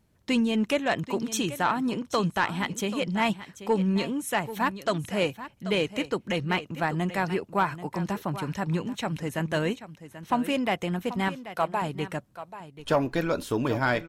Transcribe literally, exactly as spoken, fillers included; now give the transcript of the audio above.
Tuy nhiên, kết luận cũng chỉ rõ những tồn tại hạn chế hiện nay cùng những giải pháp tổng thể để tiếp tục đẩy mạnh và nâng cao hiệu quả của công tác phòng chống tham nhũng trong thời gian tới. Phóng viên Đài Tiếng nói Việt Nam có bài đề cập. Trong kết luận số mười hai,